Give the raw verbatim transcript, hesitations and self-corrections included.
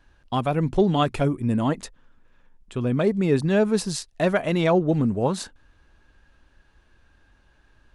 I've had 'em pull my coat in the night, till they made me as nervous as ever any old woman was.